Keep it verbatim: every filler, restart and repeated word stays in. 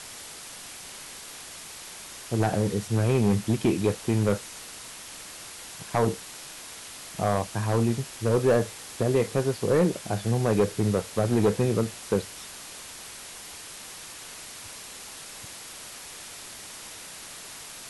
لا اسمعيني، انت ليكي اجابتين بس. حاول اه فحاولي تزودي تسألي كذا سؤال عشان هما اجابتين بس، بعد الاجابتين يبقى انت خسرت.